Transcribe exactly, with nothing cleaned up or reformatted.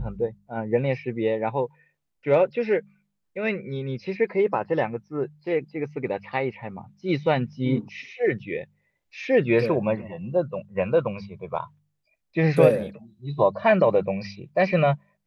很对，嗯，人脸识别，然后主要就是因为你你其实可以把这两个字这这个词给它拆一拆嘛，计算机视觉，视觉是我们人的东人的东西，对吧？就是说你你所看到的东西，但是呢，